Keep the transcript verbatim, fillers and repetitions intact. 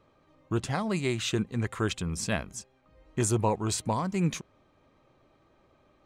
Retaliation in the Christian sense is about responding to